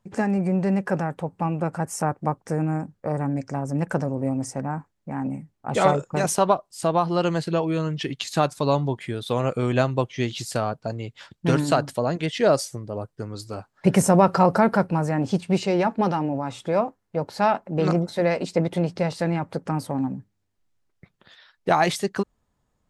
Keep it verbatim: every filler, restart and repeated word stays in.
Yani günde ne kadar toplamda kaç saat baktığını öğrenmek lazım. Ne kadar oluyor mesela? Yani aşağı Ya ya yukarı. sabah sabahları mesela uyanınca iki saat falan bakıyor. Sonra öğlen bakıyor iki saat. Hani dört Hmm. saat falan geçiyor aslında baktığımızda. Peki sabah kalkar kalkmaz yani hiçbir şey yapmadan mı başlıyor? Yoksa belli bir süre işte bütün ihtiyaçlarını yaptıktan sonra mı? Ya işte